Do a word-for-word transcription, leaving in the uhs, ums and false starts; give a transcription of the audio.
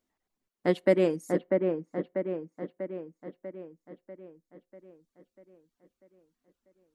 a experiência, a experiência, a experiência, a experiência, a experiência, a experiência, a experiência, a experiência, a experiência, a experiência, a experiência.